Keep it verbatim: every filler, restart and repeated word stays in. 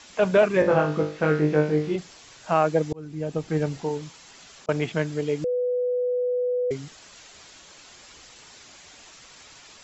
तब डर रहता था हमको सर टीचर से कि हाँ अगर बोल दिया तो फिर हमको पनिशमेंट मिलेगी।